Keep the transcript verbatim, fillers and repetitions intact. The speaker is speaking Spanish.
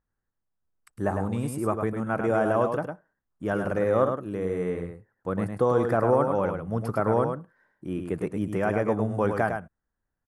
las unís y vas poniendo una arriba de la otra y alrededor le pones todo el carbón, o bueno, mucho carbón, y, que te, y te va a quedar como un volcán.